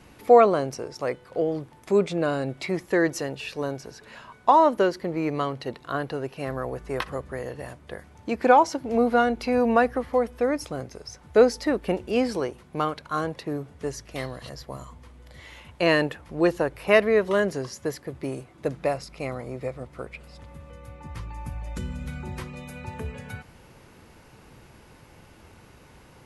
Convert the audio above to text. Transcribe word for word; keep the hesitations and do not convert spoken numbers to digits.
four lenses, like old Fujinon two-thirds inch lenses. All of those can be mounted onto the camera with the appropriate adapter. You could also move on to micro four thirds lenses. Those too can easily mount onto this camera as well. And with a cadre of lenses, this could be the best camera you've ever purchased.